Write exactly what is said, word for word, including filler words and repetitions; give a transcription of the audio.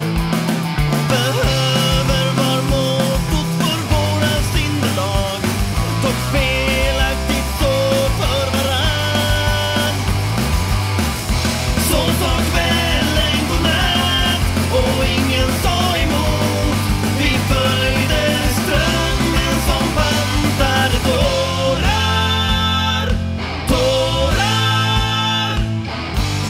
Behöver var målgods för våra sinnelag, dock felaktigt så för varann. Så sa kvällen godnatt och ingen sa emot. Vi följde strömmen som bantade tårar, tårar.